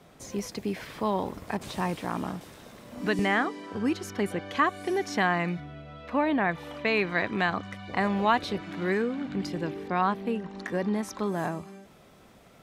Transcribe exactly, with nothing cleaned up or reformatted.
used to be full of chai drama. But now, we just place a cap in the chime, pour in our favorite milk, and watch it brew into the frothy goodness below.